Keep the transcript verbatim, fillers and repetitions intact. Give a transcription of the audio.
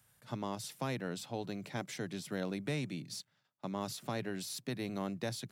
Hamas fighters holding captured Israeli babies, Hamas fighters spitting on desecrated